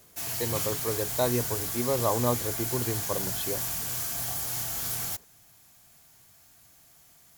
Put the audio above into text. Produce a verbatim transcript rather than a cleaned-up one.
sistema per projectar diapositives a un altre tipus d'informació.